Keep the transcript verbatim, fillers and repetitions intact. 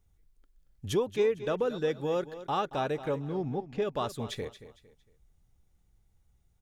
જો કે, double leg work આ કાર્યક્રમનું મુખ્ય પાસું છે.